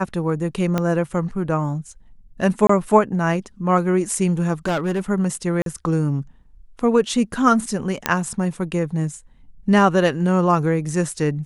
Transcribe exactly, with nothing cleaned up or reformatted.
Afterward there came a letter from Prudence, and for a fortnight Marguerite seemed to have got rid of her mysterious gloom, for which she constantly asked my forgiveness, now that it no longer existed.